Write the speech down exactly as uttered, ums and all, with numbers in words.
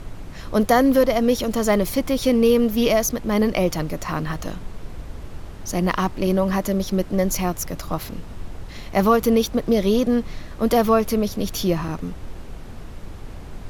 Und dann würde er mich unter seine Fittiche nehmen, wie er es mit meinen Eltern getan hatte. Seine Ablehnung hatte mich mitten ins Herz getroffen. Er wollte nicht mit mir reden und er wollte mich nicht hier haben.